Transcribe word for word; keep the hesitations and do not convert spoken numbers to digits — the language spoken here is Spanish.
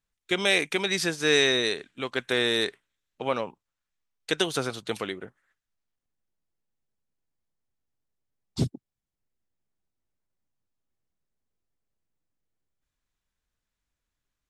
¿Qué me, qué me dices de lo que te, o bueno, qué te gusta hacer en su tiempo libre?